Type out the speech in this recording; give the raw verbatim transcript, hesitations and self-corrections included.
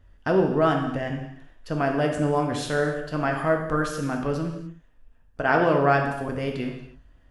I will run, Ben, till my legs no longer serve, till my heart bursts in my bosom. But I will arrive before they do.